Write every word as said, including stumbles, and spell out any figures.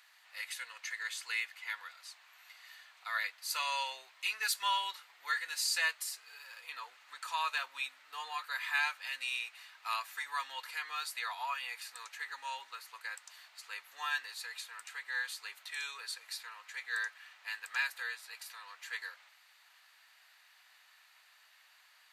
external trigger slave cameras. Alright, so in this mode, we're going to set, uh, you know, recall that we no longer have any uh, free run mode cameras. They are all in external trigger mode. Let's look at slave one is external trigger, slave two is external trigger, and the master is external trigger.